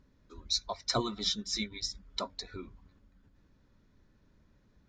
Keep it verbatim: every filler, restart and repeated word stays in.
Of television series Doctor Who.